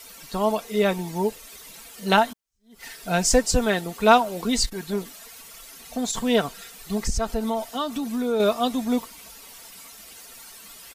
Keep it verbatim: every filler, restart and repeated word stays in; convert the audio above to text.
septembre et à nouveau là ici, euh, cette semaine. Donc là on risque de construire donc certainement un double un double